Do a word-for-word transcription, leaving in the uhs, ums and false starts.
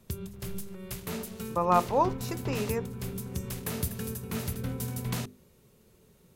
балабол четыре.